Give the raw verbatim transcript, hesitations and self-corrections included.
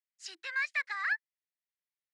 知ってましたか？